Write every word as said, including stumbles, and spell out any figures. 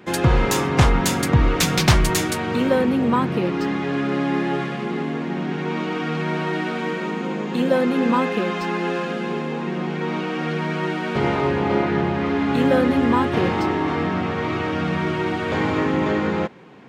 E-learning market. E-learning market. E-learning market.